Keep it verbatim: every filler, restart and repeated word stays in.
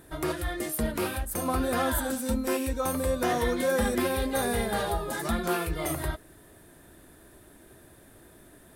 Mami hasizi mi kamila ule inene.